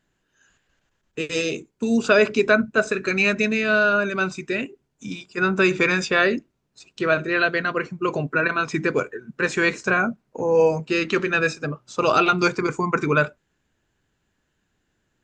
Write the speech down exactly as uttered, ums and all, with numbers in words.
Eh, ¿tú sabes qué tanta cercanía tiene a Le Mans Cité y qué tanta diferencia hay? Si es que valdría la pena, por ejemplo, comprar Le Mans Cité por el precio extra o qué, qué opinas de ese tema. Solo hablando de este perfume en particular.